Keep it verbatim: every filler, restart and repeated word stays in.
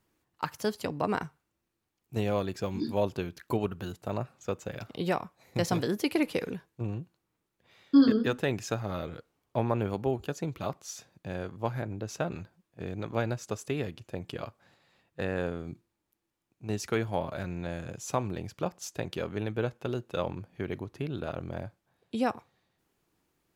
aktivt jobba med. Ni har liksom mm. valt ut godbitarna så att säga. Ja, det som vi tycker är kul. Mm. Mm. Jag, jag tänker så här, om man nu har bokat sin plats, eh, vad händer sen? Eh, vad är nästa steg, tänker jag? Eh, ni ska ju ha en eh, samlingsplats, tänker jag. Vill ni berätta lite om hur det går till där med? Ja.